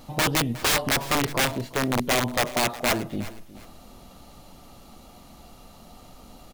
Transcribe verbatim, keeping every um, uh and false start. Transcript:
composite was not fully consistent in terms of art quality.